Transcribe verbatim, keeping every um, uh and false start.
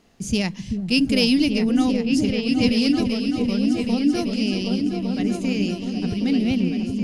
O sea, qué increíble que uno se esté viendo con un fondo que parece a primer nivel.